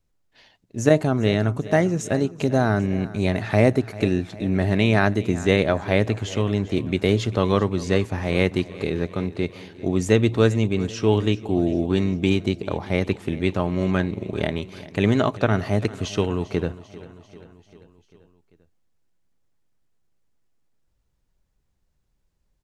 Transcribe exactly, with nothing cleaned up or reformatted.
ازيك عامل ايه؟ انا كنت عايز اسالك كده عن يعني حياتك ال- المهنيه عدت ازاي، او حياتك الشغل انت بتعيشي تجارب ازاي في حياتك اذا كنت، وازاي بتوازني بين شغلك وبين بيتك او حياتك في البيت عموما، ويعني كلمينا اكتر عن حياتك في الشغل وكده.